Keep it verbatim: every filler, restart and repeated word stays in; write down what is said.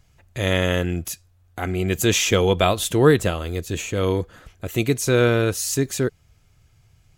And I mean, it's a show about storytelling. It's a show, I think it's a six or